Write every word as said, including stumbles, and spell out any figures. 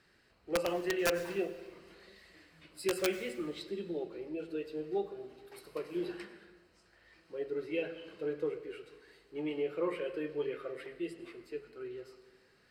На самом деле я разделил все свои песни на четыре блока, и между этими блоками будут выступать люди, мои друзья, которые тоже пишут не менее хорошие, а то и более хорошие песни, чем те, которые я